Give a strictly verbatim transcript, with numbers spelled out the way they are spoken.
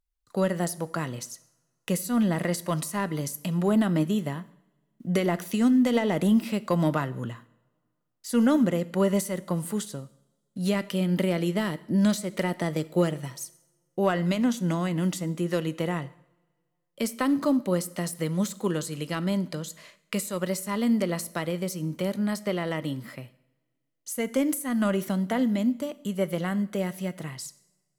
cuerdas vocales, que son las responsables en buena medida de la acción de la laringe como válvula. Su nombre puede ser confuso, ya que en realidad no se trata de cuerdas, o al menos no en un sentido literal. Están compuestas de músculos y ligamentos que sobresalen de las paredes internas de la laringe. Se tensan horizontalmente y de delante hacia atrás,